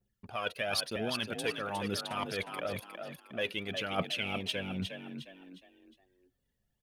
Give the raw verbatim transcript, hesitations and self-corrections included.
podcast, the one in particular on this topic of making a job change and